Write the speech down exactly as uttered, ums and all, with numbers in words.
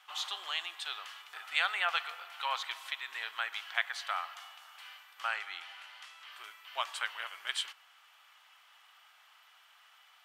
I'm still leaning to them. The only other guys could fit in there maybe Pakistan. Maybe. The one team we haven't mentioned.